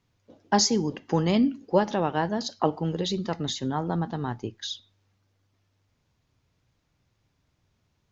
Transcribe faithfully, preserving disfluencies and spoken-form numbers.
Ha sigut ponent quatre vegades al Congrés Internacional de Matemàtics.